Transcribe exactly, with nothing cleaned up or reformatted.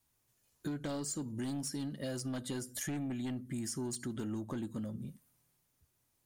It also brings in as much as three million pesos to the local economy.